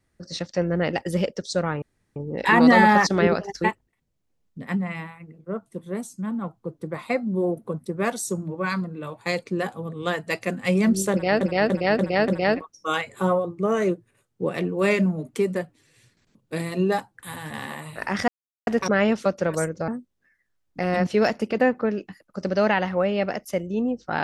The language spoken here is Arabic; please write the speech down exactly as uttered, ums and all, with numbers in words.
اكتشفت ان انا لا زهقت بسرعة يعني، الموضوع ما انا خدش معايا وقت طويل. انا جربت الرسم، انا وكنت بحبه وكنت برسم وبعمل لوحات. لا والله ده كان ايام ثانوي. بجد بجد بجد بجد بجد. والله اه والله، والوان وكده. آه لا آه اخدت معايا فترة برضه. آه في وقت كده كل كنت بدور على هواية بقى تسليني، ف